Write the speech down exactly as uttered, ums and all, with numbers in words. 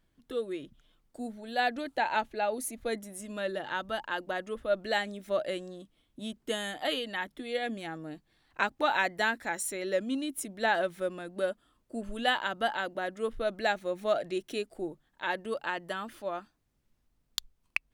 towoe, ku ʋu la ɖo ta aƒlawu si ƒe didime le abe agbadroƒe blaenyi-vɔ-enyi yi tẽe eye nàtoe ɖe miame. Àkpɔ adaka sue le miniti blaeve megbe. Ku ʋu la abe agbadroƒe blaeve-vɔ-ɖekɛ ko àɖo adafɔa.